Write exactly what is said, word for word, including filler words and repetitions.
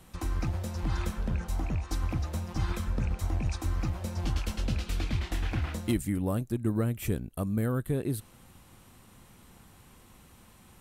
If you like the direction America is